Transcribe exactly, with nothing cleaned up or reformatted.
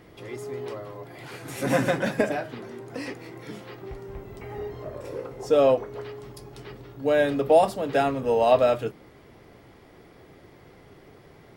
Racing well. So, when the boss went down into the lava after